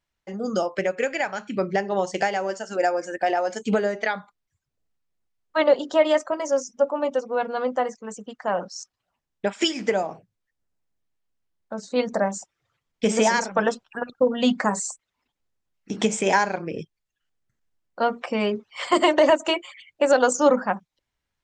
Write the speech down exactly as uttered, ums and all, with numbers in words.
el mundo, pero creo que era más tipo en plan como se cae la bolsa, sube la bolsa, se cae la bolsa, tipo lo de Trump. Bueno, ¿y qué harías con esos documentos gubernamentales clasificados? Los filtro, Los filtras que y se los, después arme, los, los publicas. y que se arme. Ok. Dejas que, que solo surja.